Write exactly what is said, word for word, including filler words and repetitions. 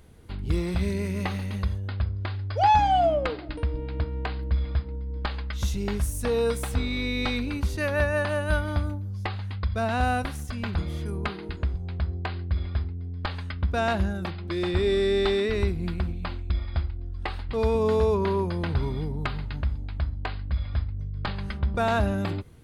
Yeah. Woo! She sells seashells by the seashore, by the bay. Oh, by the